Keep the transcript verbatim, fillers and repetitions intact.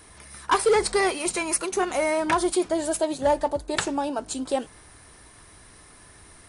A chwileczkę, jeszcze nie skończyłem, yy, możecie też zostawić lajka pod pierwszym moim odcinkiem.